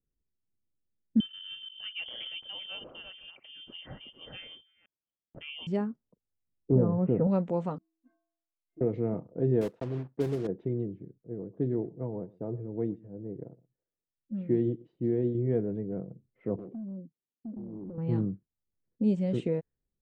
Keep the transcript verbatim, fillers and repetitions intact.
家，然后循环播放。是的，是啊，而且他们真的给听进去。哎呦，这就让我想起了我以前那个学音、嗯、学音乐的那个时候。嗯嗯，怎么样？嗯、你以前学